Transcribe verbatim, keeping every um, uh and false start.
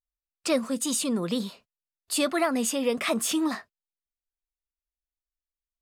朕会继续努力，绝不让那些人看清了。